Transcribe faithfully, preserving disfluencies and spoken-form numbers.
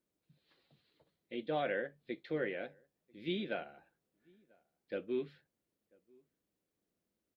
A daughter, Victoria, viva! The bouffe.